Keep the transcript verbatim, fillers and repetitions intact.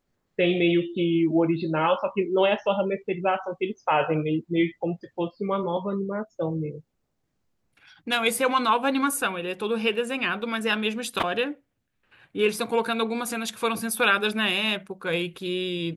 tem meio que o original, só que não é só a remasterização que eles fazem, meio, meio como se fosse uma nova animação mesmo. Não, esse é uma nova animação, ele é todo redesenhado, mas é a mesma história. E eles estão colocando algumas cenas que foram censuradas na época e que